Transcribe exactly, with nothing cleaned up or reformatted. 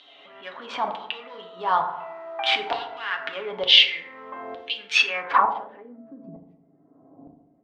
也会像多多鹿一样去八卦别人的事，并且常常还用自己的